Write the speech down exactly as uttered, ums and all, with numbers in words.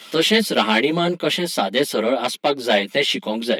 तशेंच राहाणीमान कशें सादें सरळ आसपाक जाय तें शिकोंक जाय.